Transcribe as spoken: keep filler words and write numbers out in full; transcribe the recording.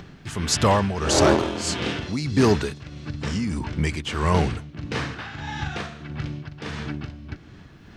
From Star Motorcycles, we build it, you make it your own.